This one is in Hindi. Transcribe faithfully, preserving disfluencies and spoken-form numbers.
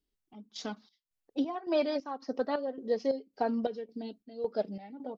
अच्छा। यार मेरे हिसाब से पता है अगर जैसे कम बजट में अपने को करना है ना तो